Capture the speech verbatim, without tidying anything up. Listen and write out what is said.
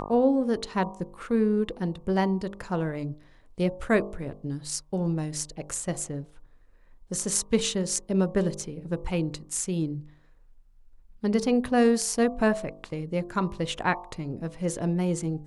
all that had the crude and blended colouring, the appropriateness almost excessive, the suspicious immobility of a painted scene. And it enclosed so perfectly the accomplished acting of his amazing